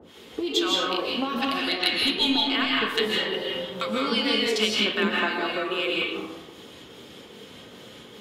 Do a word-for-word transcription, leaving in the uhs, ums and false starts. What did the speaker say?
We Joel, we laugh at everything. People may act offended, but really they're just taken aback by your radiating.